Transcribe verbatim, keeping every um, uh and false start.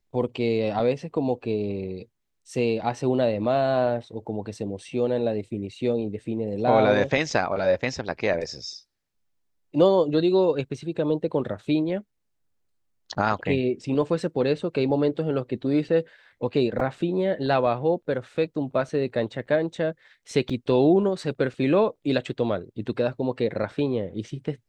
porque a veces como que se hace una de más o como que se emociona en la definición y define de O la lado. defensa, o la defensa flaquea a veces. No, yo digo específicamente con Rafinha, Ah, ok. que si no fuese por eso, que hay momentos en los que tú dices, ok, Rafinha la bajó perfecto, un pase de cancha a cancha, se quitó uno, se perfiló y la chutó mal. Y tú quedas como que, Rafinha, hiciste